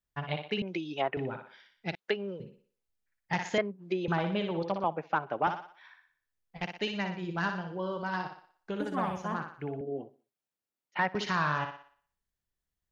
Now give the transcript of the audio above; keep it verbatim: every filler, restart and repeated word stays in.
นาง acting ดีไงดูอะ acting accent ดีไหมไม่รู้ต้องลองไปฟังแต่ว่า acting นางดีมากนางเวอร์มากก็เลยลองสมัครดูใช่ผู้ชาย